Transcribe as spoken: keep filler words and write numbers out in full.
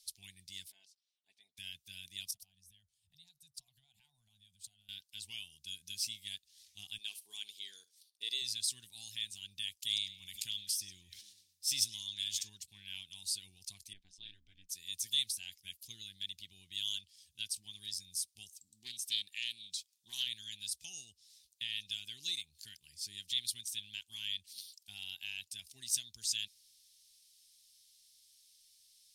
this point in D F S. I think that uh, the upside is there. And you have to talk about Howard on the other side of that as well. Do, does he get uh, enough run here? It is a sort of all-hands-on-deck game when it comes to season-long, as George pointed out, and also we'll talk D F S later, but it's it's a game stack that clearly many people will be on. That's one of the reasons both Winston and Ryan are in this poll, and uh, they're leading currently. So you have Jameis Winston and Matt Ryan uh, at uh, forty-seven percent.